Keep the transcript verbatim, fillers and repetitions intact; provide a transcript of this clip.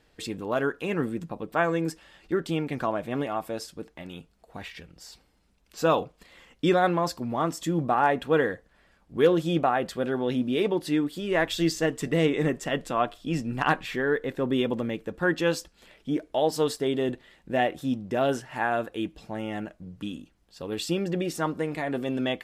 Receive the letter and review the public filings. Your team can call my family office with any questions. So, Elon Musk wants to buy Twitter. Will he buy Twitter? Will he be able to? He actually said today in a TED Talk he's not sure if he'll be able to make the purchase. He also stated that he does have a plan B. So there seems to be something kind of in the mix.